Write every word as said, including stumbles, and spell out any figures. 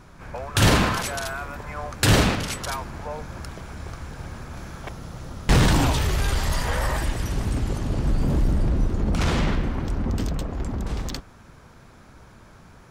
Oneida Avenue, South Slope.